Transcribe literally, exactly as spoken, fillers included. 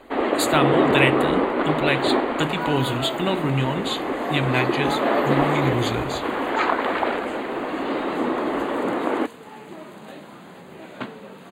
Està molt dreta, amb plecs adiposos en els ronyons i amb natges voluminoses.